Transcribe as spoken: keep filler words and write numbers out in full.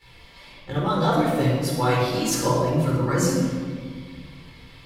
and among other things, why he's calling for the resignation